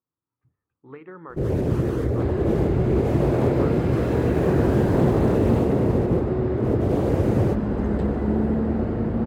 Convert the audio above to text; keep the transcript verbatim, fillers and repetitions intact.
Later Martinez